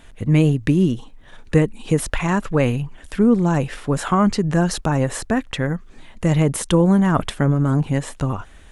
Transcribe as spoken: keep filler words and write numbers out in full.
It may be that his pathway through life was haunted thus by a specter that had stolen out from among his thoughts.